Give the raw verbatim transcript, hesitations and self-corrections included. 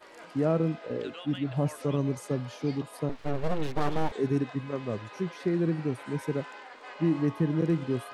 Yarın e, bir gün hastalanırsa bir şey olursa bana edelim bilmem lazım. Çünkü şeyleri biliyorsun. Mesela bir veterinere gidiyorsun.